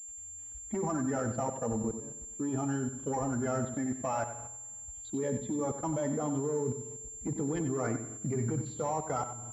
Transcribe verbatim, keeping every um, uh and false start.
a few hundred yards out probably, three hundred, four hundred yards, maybe five. So we had to uh, come back down the road, get the wind right, get a good stalk on.